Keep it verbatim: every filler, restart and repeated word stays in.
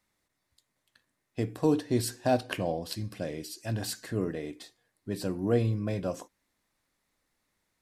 He put his headcloth in place and secured it with a ring made of gold.